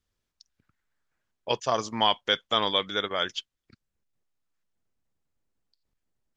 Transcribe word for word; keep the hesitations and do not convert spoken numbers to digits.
O tarz muhabbetten olabilir belki.